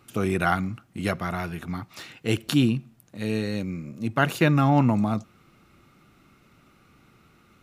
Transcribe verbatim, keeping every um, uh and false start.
στο Ιράν για παράδειγμα, εκεί ε, υπάρχει ένα όνομα